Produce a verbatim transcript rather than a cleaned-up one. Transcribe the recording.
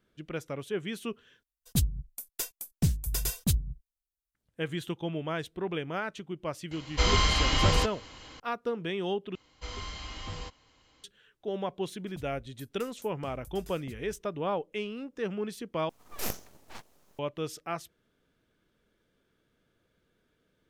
de prestar o serviço é visto como mais problemático e passível de judicialização. Há também outros, como a possibilidade de transformar a companhia estadual em intermunicipal. As